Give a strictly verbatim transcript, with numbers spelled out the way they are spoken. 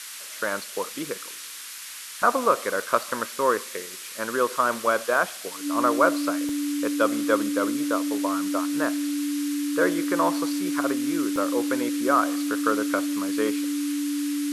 of transport vehicles. Have a look at our customer stories page and real-time web dashboards on our website at w w w dot volarum dot net. There you can also see how to use our open A P Is for further customization.